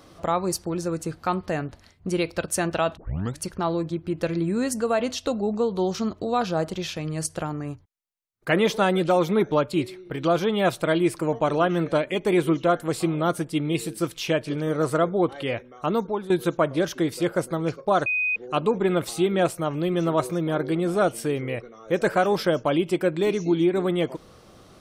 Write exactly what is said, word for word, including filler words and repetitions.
право использовать их контент. Директор Центра ответственных технологий Питер Льюис говорит, что Google должен уважать решение страны. Конечно, они должны платить. Предложение австралийского парламента – это результат восемнадцати месяцев тщательной разработки. Оно пользуется поддержкой всех основных партий, одобрено всеми основными новостными организациями. Это хорошая политика для регулирования